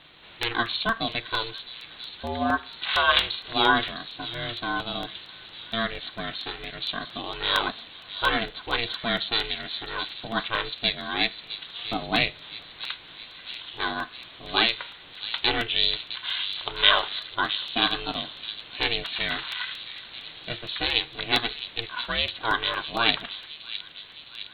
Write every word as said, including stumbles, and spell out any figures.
then our circle becomes four times larger. So here's our little thirty square centimeter circle, and now it's one hundred twenty square centimeters, so now it's four times bigger, right? But wait, our light energy amounts for seven little pennies here is the same. We haven't increased our amount of light.